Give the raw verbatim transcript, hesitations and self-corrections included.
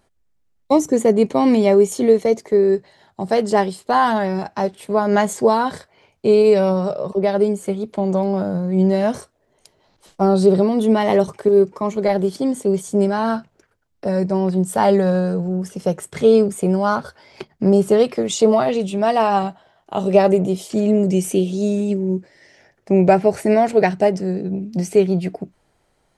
Je pense que ça dépend, mais il y a aussi le fait que, en fait, j'arrive pas euh, à, tu vois, m'asseoir et euh, regarder une série pendant euh, une heure. Enfin, j'ai vraiment du mal, alors que quand je regarde des films, c'est au cinéma, euh, dans une salle euh, où c'est fait exprès, où c'est noir. Mais c'est vrai que chez moi, j'ai du mal à, à regarder des films ou des séries. Ou... Donc, bah, forcément, je regarde pas de, de séries du coup.